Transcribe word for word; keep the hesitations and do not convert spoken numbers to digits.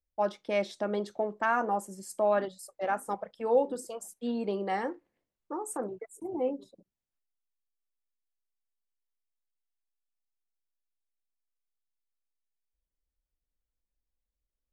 podcast também de contar nossas histórias de superação para que outros se inspirem, né? Nossa, amiga, excelente.